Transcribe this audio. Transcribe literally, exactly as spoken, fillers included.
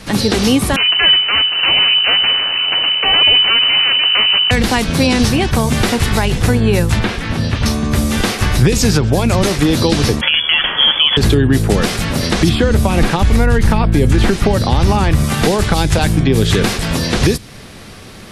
onto the Nissan certified pre-owned vehicle that's right for you. This is a one-owner vehicle with a history report. Be sure to find a complimentary copy of this report online or contact the dealership. This